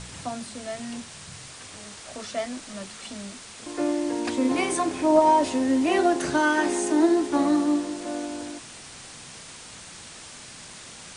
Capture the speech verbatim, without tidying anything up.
fin de semaine prochaine, on a tout fini. Je les emploie, je les retrace en vain.